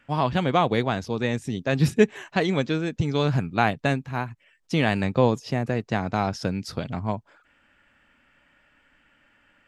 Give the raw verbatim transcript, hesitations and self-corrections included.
我好像没办法委婉说这件事情，但就是他英文就是听说很烂，但他竟然能够现在在加拿大生存，然后